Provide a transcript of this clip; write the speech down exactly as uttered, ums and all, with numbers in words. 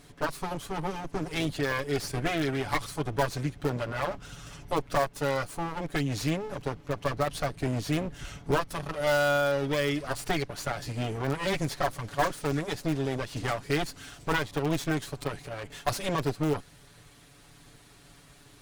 platforms voor geopend. Eentje is w w w punt hart voor de basiliek punt n l. Op dat uh, forum kun je zien, op dat, op dat website kun je zien wat er, uh, wij als tegenprestatie geven. Want een eigenschap van crowdfunding is niet alleen dat je geld geeft, maar dat je er ook iets leuks voor terugkrijgt. Als iemand het woord